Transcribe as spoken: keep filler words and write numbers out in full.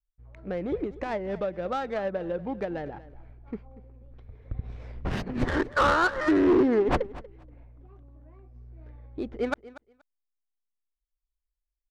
My name is Kaya Bagabaga Balabugalala. It's